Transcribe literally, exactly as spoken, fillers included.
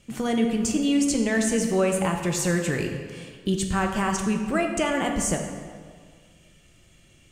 Flynn, who continues to nurse his voice after surgery. Each podcast, we break down an episode